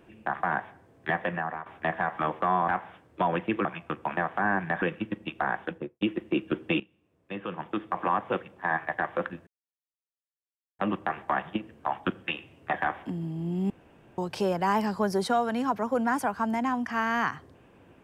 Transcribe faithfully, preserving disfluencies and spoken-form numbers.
สามบาทนะเป็นแนวรับนะครับแล้วก็มองไว้ที่บริเวณในส่วนของแนวต้านนะบริเวณที่สิบสี่บาทจนถึงยี่สิบสี่จุดสี่ในส่วนของจุด stop loss เพื่อผิดทางนะครับก็คือถ้าหลุดต่ำกว่า ยี่สิบสองจุดสี่ นะครับอืมโอเคได้ค่ะคุณสุโชติวันนี้ขอบพระคุณมากสำหรับคำแนะนำค่ะ